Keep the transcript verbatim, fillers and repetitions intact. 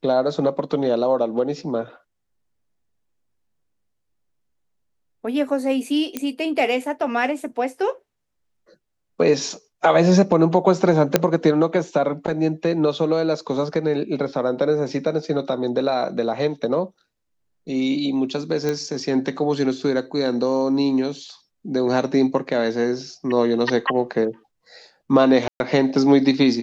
Claro, es una oportunidad laboral buenísima. Oye, José, ¿y sí, sí te interesa tomar ese puesto? Pues a veces se pone un poco estresante porque tiene uno que estar pendiente no solo de las cosas que en el, el restaurante necesitan, sino también de la, de la gente, ¿no? Y, y muchas veces se siente como si uno estuviera cuidando niños de un jardín porque a veces, no, yo no sé, como que manejar gente es muy difícil.